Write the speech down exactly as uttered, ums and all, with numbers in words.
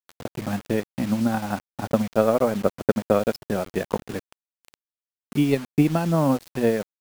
prácticamente en un atomizador o en dos atomizadores se lleva el día completo. Y encima nos, eh,